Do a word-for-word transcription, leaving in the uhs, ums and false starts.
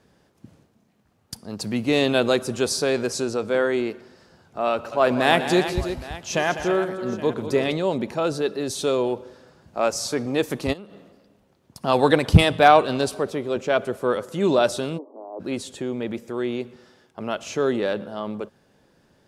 And to begin, I'd like to just say this is a very uh, climactic, climactic chapter in the book of Daniel, and because it is so uh, significant, uh, we're going to camp out in this particular chapter for a few lessons, uh, at least two, maybe three, I'm not sure yet, um, but